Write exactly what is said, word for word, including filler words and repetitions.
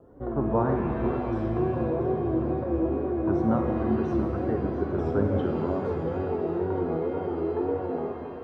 Providing has not been reciprocated with the stranger lost.